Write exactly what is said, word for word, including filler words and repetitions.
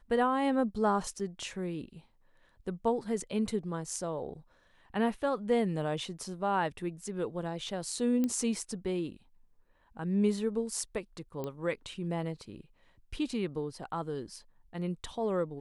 But I am a blasted tree. The bolt has entered my soul, and I felt then that I should survive to exhibit what I shall soon cease to be, a miserable spectacle of wrecked humanity, pitiable to others and intolerable